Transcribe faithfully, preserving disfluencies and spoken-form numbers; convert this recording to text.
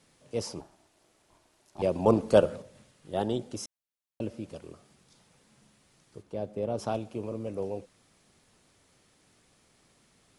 इस्म या मुनकर यानी किसी तलफी करना। तो क्या तेरह साल की उम्र में लोगों